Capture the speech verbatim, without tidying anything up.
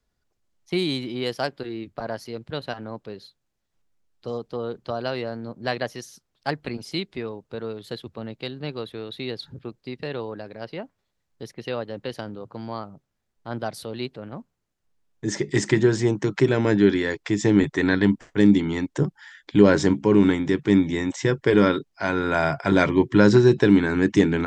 Sí, y, y exacto, y para siempre, o sea, no, pues todo, todo, toda la vida, no, la gracia es al principio, pero se supone que el negocio sí es fructífero, la gracia es que se vaya empezando como a andar solito, ¿no? Es que, es que yo siento que la mayoría que se meten al emprendimiento lo hacen por una independencia, pero al- a la- a largo plazo se terminan metiendo en